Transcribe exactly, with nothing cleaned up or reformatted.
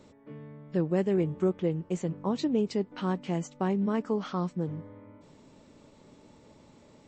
The Weather in Brooklyn is an automated podcast by Michael Hoffman.